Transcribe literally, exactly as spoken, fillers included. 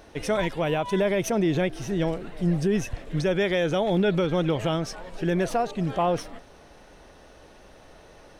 C'est incroyable. C'est la réaction des gens qui, ont, qui nous disent « Vous avez raison, on a besoin de l'urgence ». C'est le message qui nous passe.